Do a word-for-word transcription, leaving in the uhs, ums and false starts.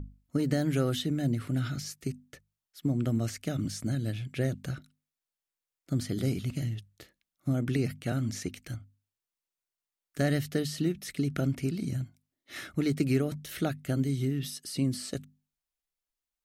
och i den rör sig människorna hastigt, som om de var skamsna eller rädda. De ser löjliga ut och har bleka ansikten. Därefter sluts klippan till igen, och lite grått flackande ljus syns ett